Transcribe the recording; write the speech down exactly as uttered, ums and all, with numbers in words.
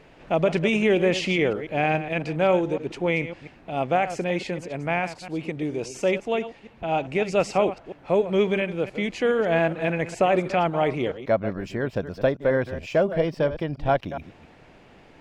Uh, but to be here this year and, and to know that between uh, vaccinations and masks we can do this safely uh, gives us hope. Hope moving into the future and, and an exciting time right here. Governor Beshear said the state fair is a showcase of Kentucky.